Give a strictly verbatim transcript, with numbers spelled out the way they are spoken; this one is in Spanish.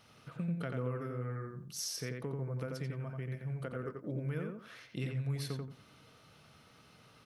es un calor seco como tal, sino más bien es un calor húmedo y es muy so-